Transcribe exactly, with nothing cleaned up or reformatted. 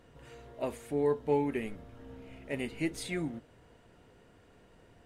of foreboding, and it hits you